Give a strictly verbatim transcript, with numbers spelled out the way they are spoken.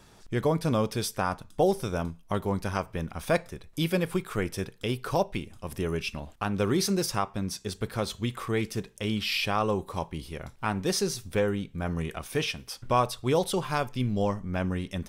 you're going to notice that both of them are going to have been affected, even if we created a copy of the original. And the reason this happens is because we created a shallow copy here. And this is very memory efficient. But we also have the more memory intensive